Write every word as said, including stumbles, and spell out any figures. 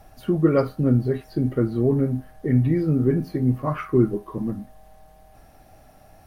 zugelassenen sechzehn Personen in diesen winzigen Fahrstuhl bekommen.